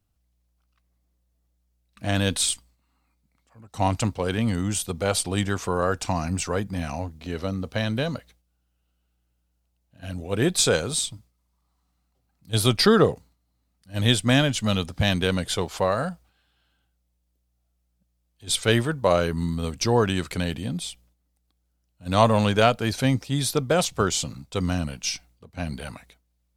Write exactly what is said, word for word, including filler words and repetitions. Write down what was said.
And it's sort of contemplating who's the best leader for our times right now, given the pandemic. And what it says is that Trudeau and his management of the pandemic so far is favored by the majority of Canadians. And not only that, they think he's the best person to manage the pandemic.